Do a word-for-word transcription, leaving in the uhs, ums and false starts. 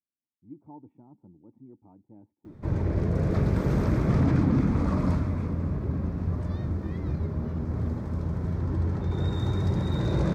You call the shots on what's in your podcast queue.